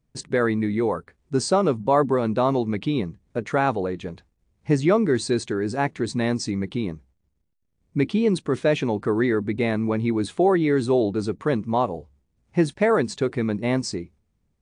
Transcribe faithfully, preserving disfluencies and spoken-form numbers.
Barry, New York, the son of Barbara and Donald McKeon, a travel agent. His younger sister is actress Nancy McKeon. McKeon's professional career began when he was four years old as a print model. His parents took him and Nancy